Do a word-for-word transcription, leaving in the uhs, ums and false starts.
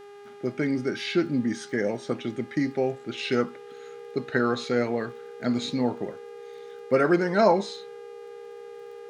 the things that shouldn't be scaled, such as the people, the ship, the parasailer, and the snorkeler. But everything else